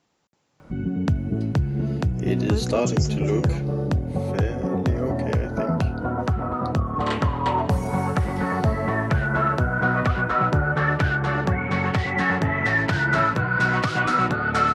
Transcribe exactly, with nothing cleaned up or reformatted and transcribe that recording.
It is starting to look fairly okay, I think.